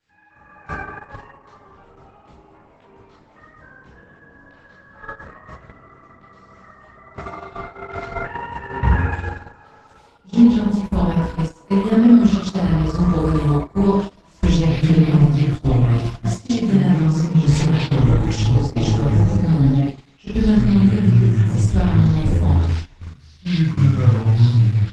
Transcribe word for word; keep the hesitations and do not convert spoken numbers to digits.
J'ai une gentille formatrice. Elle vient même me chercher à la maison pour venir en cours, parce que j'ai rien à dire trop. Si j'étais là dans cette mission, je fais beaucoup de choses et je dois vous faire mon œil. Je peux maintenant lire des histoires à mon enfant.